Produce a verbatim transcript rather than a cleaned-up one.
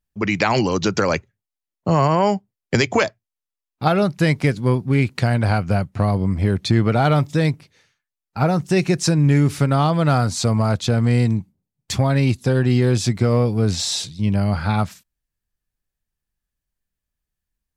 nobody downloads it, they're like, oh, and they quit. I don't think it's, well, we kind of have that problem here too, but I don't think, I don't think it's a new phenomenon so much. I mean, twenty, thirty years ago, it was, you know, half